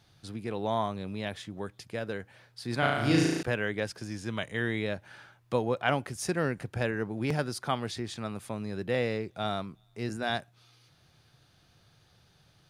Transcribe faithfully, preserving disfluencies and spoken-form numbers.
as we get along and we actually work together. So he's not, he is a competitor, I guess, because he's in my area. But what I don't consider him a competitor, but we had this conversation on the phone the other day, um, is that